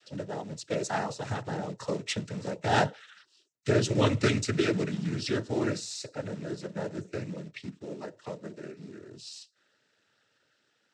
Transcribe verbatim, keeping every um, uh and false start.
in the development space. I also have my own coach and things like that. There's one thing to be able to use your voice, and then there's another thing when people like cover their ears.